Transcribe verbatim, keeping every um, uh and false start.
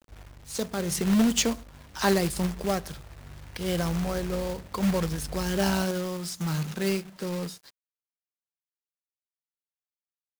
se parece mucho al iPhone cuatro, que era un modelo con bordes cuadrados, más rectos.